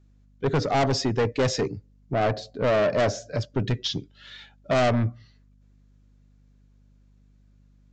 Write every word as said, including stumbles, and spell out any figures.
because obviously they're guessing, right, uh, as, as prediction. Um,